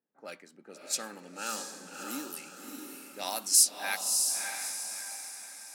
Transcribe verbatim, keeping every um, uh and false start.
like is because the Sermon on the Mount really God's act